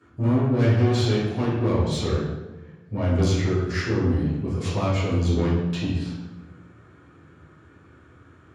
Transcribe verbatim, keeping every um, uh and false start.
"No, I do say quite well, sir," my visitor assured me with a flash of his white teeth.